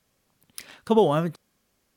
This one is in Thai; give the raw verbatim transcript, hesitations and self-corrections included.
เขาบอกว่า